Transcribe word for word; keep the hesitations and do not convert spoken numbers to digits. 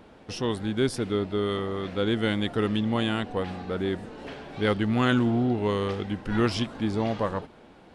L'idée, c'est de, de, d'aller vers une économie de moyens, quoi, d'aller vers du moins lourd, euh, du plus logique, disons, par rapport